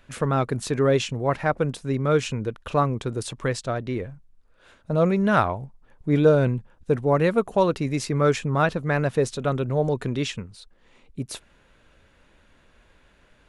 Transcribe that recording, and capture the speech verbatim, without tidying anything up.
from our consideration what happened to the emotion that clung to the suppressed idea, and only now we learn that whatever quality this emotion might have manifested under normal conditions, its